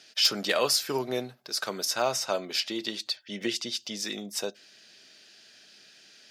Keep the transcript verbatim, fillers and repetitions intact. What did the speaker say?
Schon die Ausführungen des Kommissars haben bestätigt, wie wichtig diese Initiative ist.